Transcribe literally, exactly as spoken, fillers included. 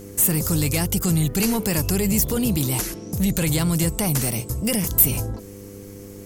essere collegati con il primo operatore disponibile. Vi preghiamo di attendere. Grazie.